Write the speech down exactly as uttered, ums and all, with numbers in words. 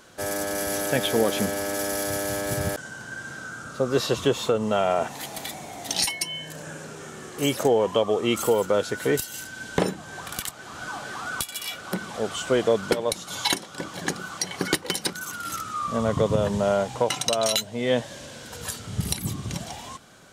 Thanks for watching. So this is just an uh, E-core, double E-core basically. Old straight rod ballast. And I've got a uh, crossbar on here.